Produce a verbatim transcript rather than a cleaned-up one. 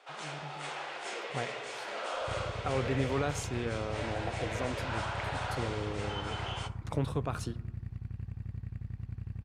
Ouais. Alors le bénévolat, c'est euh, exempt de toute euh, contrepartie.